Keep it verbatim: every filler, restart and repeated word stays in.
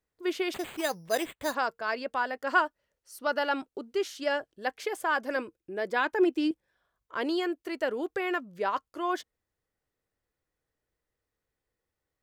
विशेषस्य वरिष्ठः कार्यपालकः स्वदलम् उद्दिश्य लक्ष्यसाधनं न जातमिति अनियन्त्रितरूपेण व्याक्रोश